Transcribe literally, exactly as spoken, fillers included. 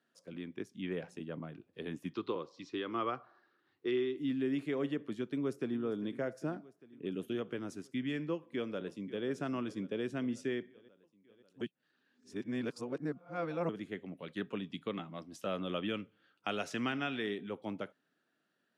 Calientes, IDEA se llama el, el instituto, así se llamaba. Eh, y le dije, oye, pues yo tengo este libro del Necaxa, eh, lo estoy apenas escribiendo, ¿qué onda? ¿Les interesa? ¿No les interesa? Me dice, oye, dije, como cualquier político, nada más me está dando el avión. A la semana le, lo contacté